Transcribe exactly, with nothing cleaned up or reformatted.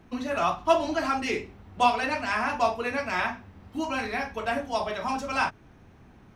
มึงใช่เหรอห้องมึงก็ทำดิบอกเลยนักหนาบอกกูเลยนักหนาพูดอะไรอย่างเงี้ยกดดันให้กูออกไปจากห้องใช่ปะล่ะ